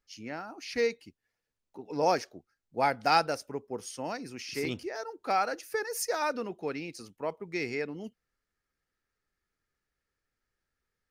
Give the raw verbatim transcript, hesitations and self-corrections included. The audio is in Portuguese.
Tinha o Sheik. Lógico, guardadas as proporções, o Sheik Sim. era um cara diferenciado no Corinthians, o próprio Guerreiro não